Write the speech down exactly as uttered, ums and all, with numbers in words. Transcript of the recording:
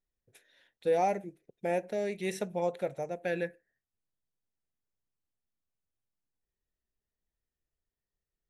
तो यार मैं तो ये सब बहुत करता था पहले।